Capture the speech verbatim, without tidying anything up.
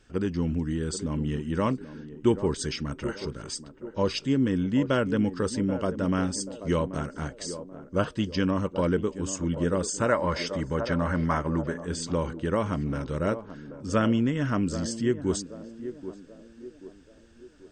جمهوری اسلامی ایران دو پرسش مطرح شده است. آشتی ملی بر دموکراسی مقدم است یا برعکس؟ وقتی جناح غالب اصولگرا سر آشتی با جناح مغلوب اصلاحگرا هم ندارد، زمینه همزیستی گست...